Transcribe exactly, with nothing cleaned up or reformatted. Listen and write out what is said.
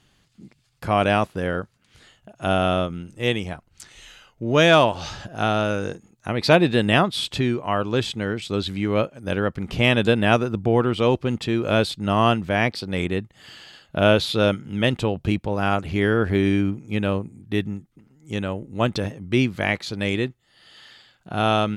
caught out there. Um, anyhow, well, uh, I'm excited to announce to our listeners, those of you uh, that are up in Canada, now that the border's open to us non-vaccinated, us uh, mental people out here who, you know, didn't, you know, want to be vaccinated. Um,